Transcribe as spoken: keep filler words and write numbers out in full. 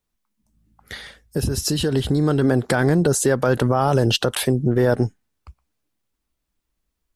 Es ist sicherlich niemandem entgangen, dass sehr bald Wahlen stattfinden werden.